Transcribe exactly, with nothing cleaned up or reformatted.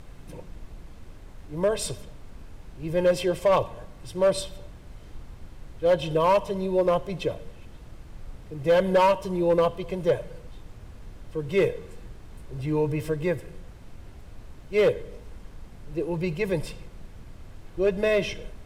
Be merciful, even as your Father is merciful. Judge not, and you will not be judged. Condemn not, and you will not be condemned. Forgive, and you will be forgiven. Give, and it will be given to you. Good measure,